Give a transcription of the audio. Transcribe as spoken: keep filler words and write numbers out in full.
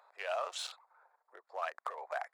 "Yes," replied Krovac.